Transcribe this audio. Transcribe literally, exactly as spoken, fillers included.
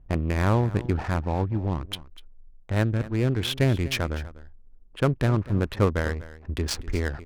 And now that you have all you want, and that we understand each other, jump down from the tilbury and disappear.